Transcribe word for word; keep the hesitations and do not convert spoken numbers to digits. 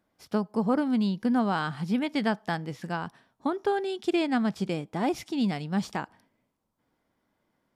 ストックホルムに行くのは初めてだったんですが、本当に綺麗な街で大好きになりました。